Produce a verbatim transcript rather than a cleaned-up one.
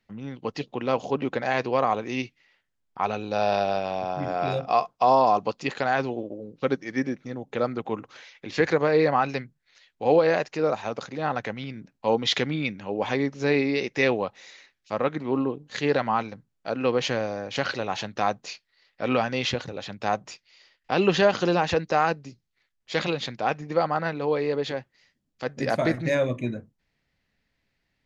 عاملين البطيخ كلها، وخوليو كان قاعد ورا على الايه، على ال كتير كده. اه, آه على البطيخ كان قاعد وفرد ايديه الاتنين والكلام ده كله. الفكره بقى ايه يا معلم؟ وهو قاعد كده راح داخلين على كمين، هو مش كمين، هو حاجه زي ايه، اتاوه. فالراجل بيقول له خير يا معلم، قال له يا باشا شخلل عشان تعدي. قال له يعني ايه شخلل عشان تعدي؟ قال له شخلل عشان تعدي. شخلل عشان تعدي دي بقى معناها اللي هو ايه يا باشا؟ فدي ادفع قبتني. اتاوة كده.